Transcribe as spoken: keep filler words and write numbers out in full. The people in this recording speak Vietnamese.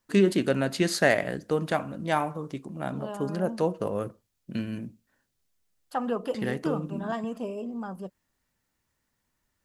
Khi chỉ cần là chia sẻ tôn trọng lẫn nhau thôi thì cũng là một phương rất là Vâng. tốt rồi. Ừ. Trong điều kiện Thì đấy lý tôi. tưởng thì nó là như thế, nhưng mà việc